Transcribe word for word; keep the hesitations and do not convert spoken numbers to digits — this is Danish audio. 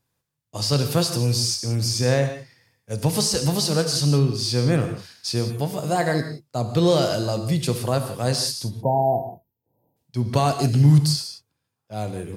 Og så det første, hun, hun siger, at hvorfor, hvorfor ser du altid sådan ud? Så siger jeg, mener du? Så siger jeg, hvorfor hver gang der er billeder eller videoer for dig for rejse, du bare, du er bare et mood. Ja, det er